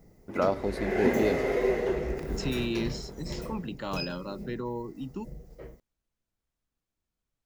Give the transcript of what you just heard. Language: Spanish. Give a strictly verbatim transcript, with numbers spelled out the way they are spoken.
El trabajo siempre de pie. Sí, es, es complicado, la verdad, pero ¿y tú?